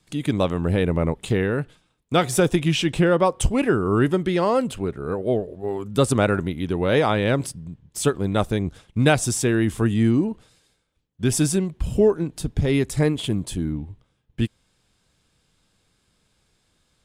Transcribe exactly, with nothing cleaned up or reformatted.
You can love him or hate him. I don't care. Not because I think you should care about Twitter or even beyond Twitter. Or, or it doesn't matter to me either way. I am certainly nothing necessary for you. This is important to pay attention to.